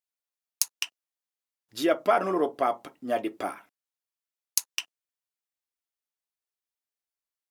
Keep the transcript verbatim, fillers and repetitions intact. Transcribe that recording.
Ji apar noloro pap nyadipar.